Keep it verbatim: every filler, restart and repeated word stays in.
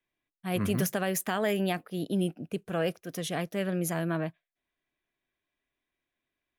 Aj tí mm-hmm. dostávajú stále nejaký iný typ projektu, takže aj to je veľmi zaujímavé.